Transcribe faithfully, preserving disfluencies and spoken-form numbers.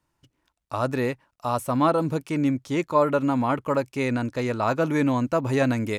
ಆದ್ರೆ ಆ ಸಮಾರಂಭಕ್ಕೆ ನಿಮ್ ಕೇಕ್ ಆರ್ಡರ್ನ ಮಾಡ್ಕೊಡಕ್ಕೆ ನನ್ ಕೈಯಲ್ಲಾಗಲ್ವೇನೋ ಅಂತ ಭಯ ನಂಗೆ.